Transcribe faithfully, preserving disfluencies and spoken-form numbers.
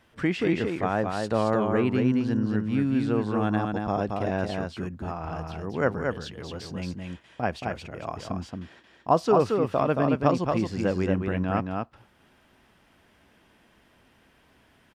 Appreciate, Appreciate your five-star five ratings, ratings and reviews, reviews over on Apple Podcasts, Podcasts or Good Pods or wherever, wherever it is you're listening. listening. Five stars would be awesome. awesome. Also, also, if you if thought, you of, thought any of any puzzle pieces, pieces that we didn't bring, bring up, up